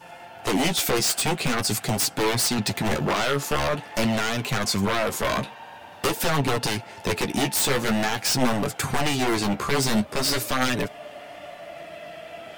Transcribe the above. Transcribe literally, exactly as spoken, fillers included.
They each face two counts of conspiracy to commit wire fraud and nine counts of wire fraud. If found guilty, they could each serve a maximum of twenty years in prison plus a fine of